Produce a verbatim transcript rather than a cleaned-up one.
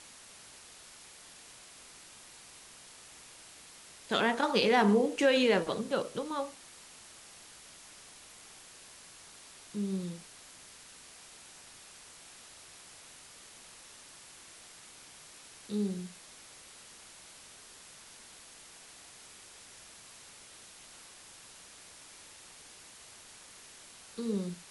Thật ra có nghĩa là muốn truy là vẫn được đúng không? Ừ. Ừ. Ừ.